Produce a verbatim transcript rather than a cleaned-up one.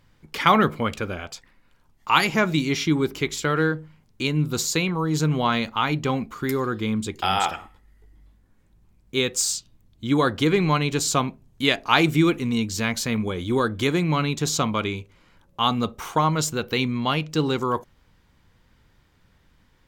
Counterpoint to that, I have the issue with Kickstarter in the same reason why I don't pre-order games at GameStop. Ah. It's, you are giving money to some... Yeah, I view it in the exact same way. You are giving money to somebody on the promise that they might deliver a...